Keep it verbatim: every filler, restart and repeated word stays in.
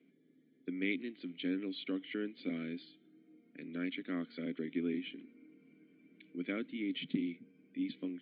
the maintenance of genital structure and size, and nitric oxide regulation. Without D H T, these functions